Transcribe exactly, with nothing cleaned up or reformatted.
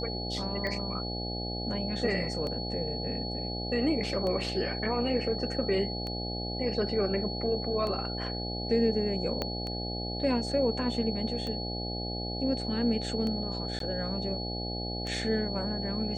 或者是那个什么，那应该是这么做的，对对对对对对，那个时候是，然后那个时候就特别，那个时候就有那个波波了，对对对对有，对啊，所以我大学里面就是因为从来没吃过那么多好吃的，然后就吃完了，然后又